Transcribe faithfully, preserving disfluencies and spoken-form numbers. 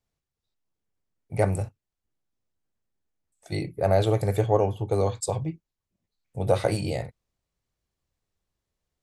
جامده. في انا عايز اقول لك ان في حوار قلته كذا واحد صاحبي، وده حقيقي يعني.